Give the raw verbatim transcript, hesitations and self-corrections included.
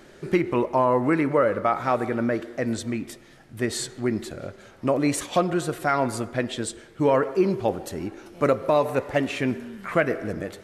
People are really worried about how they're going to make ends meet this winter, not least hundreds of thousands of pensioners who are in poverty but above the pension credit limit.